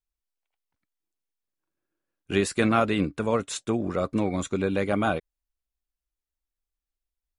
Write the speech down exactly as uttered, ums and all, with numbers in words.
Risken hade inte varit stor att någon skulle lägga märke